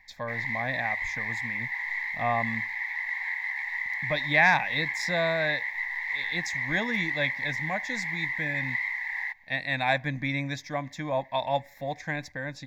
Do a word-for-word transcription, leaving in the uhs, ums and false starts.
as far as my app shows me. Um, but yeah, it's uh, it's really like, as much as we've been, and, and I've been beating this drum too. I'll, I'll full transparency.